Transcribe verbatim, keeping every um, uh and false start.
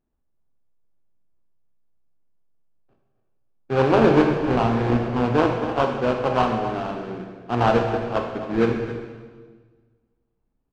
والله بص، يعني موضوع الصحاب ده طبعا يعني انا عرفت صحاب كتير،